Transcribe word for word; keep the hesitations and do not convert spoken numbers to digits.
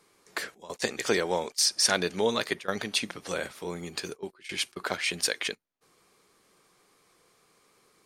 Well, technically a waltz, it sounded more like a drunken tuba player falling into the orchestra's percussion section.